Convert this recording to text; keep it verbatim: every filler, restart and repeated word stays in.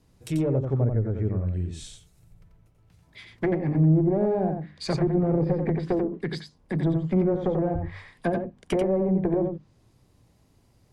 Qui a les comarques de Girona, Lluís? Bé, en el llibre s'ha fet una recerca exhaustiva sobre eh, què deien també